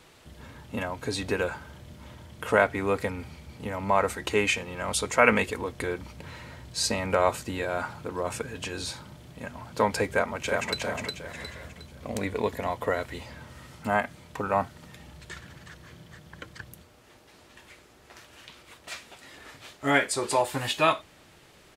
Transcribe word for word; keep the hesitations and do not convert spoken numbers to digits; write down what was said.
you know, because you did a crappy looking, you know, modification, you know, so try to make it look good. Sand off the uh, the rough edges, you know, don't take that much extra time. Don't leave it looking all crappy. Alright, put it on. Alright, so it's all finished up.